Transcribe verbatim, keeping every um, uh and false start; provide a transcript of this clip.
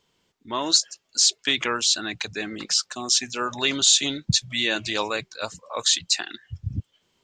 Most speakers and academics consider Limousin to be a dialect of Occitan.